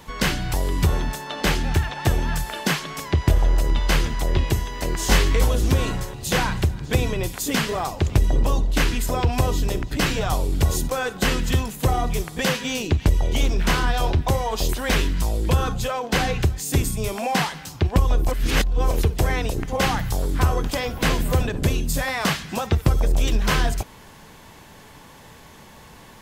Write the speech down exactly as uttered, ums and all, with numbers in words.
It was me, Jock, Beeman and T-Law, Boot Kicky, slow motion and P O, Spud, Juju, Frog and Big E, getting high on Oral Street, Bub, Joe, Ray, Cece and Mark, rolling for people on Soprani Park. Howard came through from the beat town, motherfuckers getting high as